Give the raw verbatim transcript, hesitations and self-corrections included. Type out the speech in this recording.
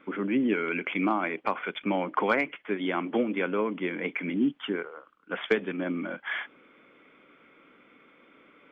Aujourd'hui, euh, le climat est parfaitement correct. Il y a un bon dialogue écuménique. Euh, la Suède est même... Euh,